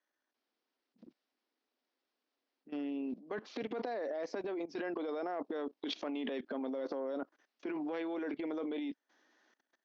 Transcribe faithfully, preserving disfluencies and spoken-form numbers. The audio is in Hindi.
हुँ, बट फिर पता है ऐसा जब इंसिडेंट हो जाता है ना आपका कुछ फ़नी टाइप का मतलब ऐसा हो गया ना, फिर वही वो लड़की मतलब मेरी